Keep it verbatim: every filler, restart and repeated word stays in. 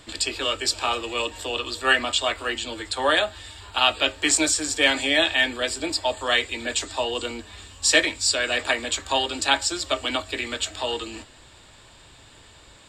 In particular, this part of the world thought it was very much like regional Victoria, uh, but businesses down here and residents operate in metropolitan settings. So they pay metropolitan taxes, but we're not getting metropolitan